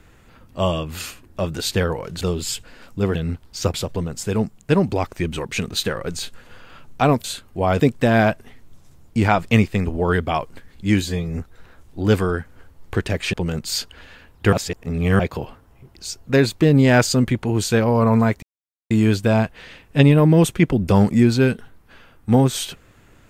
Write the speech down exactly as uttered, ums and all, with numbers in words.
of of the steroids. Those liver sub supplements, they don't they don't block the absorption of the steroids. I don't why I think that you have anything to worry about using liver protection supplements during your cycle. There's been yeah some people who say, oh, I don't like to use that, and you know most people don't use it. Most